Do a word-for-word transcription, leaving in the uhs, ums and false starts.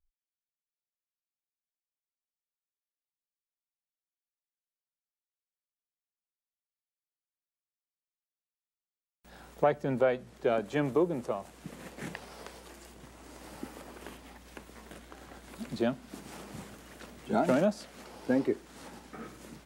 I'd like to invite uh, Jim Bugenthal. Jim, John, join us. Thank you.